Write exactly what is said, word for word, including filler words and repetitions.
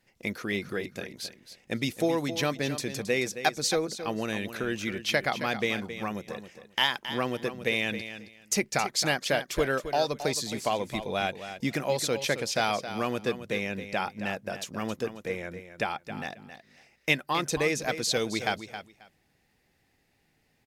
and create great things. And before we jump into today's episode, I want to encourage you to check out my band, Run With It, at Run With It Band, TikTok, Snapchat, Twitter, all the places you follow people at. You can also check us out, run with it band dot net. That's run with it band dot net. And on today's episode, we have